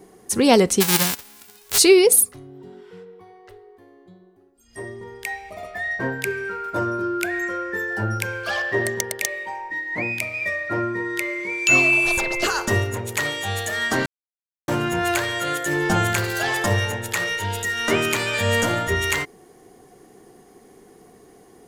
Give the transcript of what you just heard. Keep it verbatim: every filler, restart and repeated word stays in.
Reality wieder. Tschüss!